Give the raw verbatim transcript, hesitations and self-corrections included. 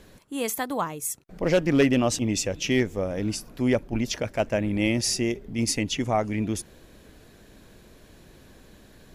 e estaduais. O projeto de lei de nossa iniciativa, ele institui a política catarinense de incentivo à agroindústria.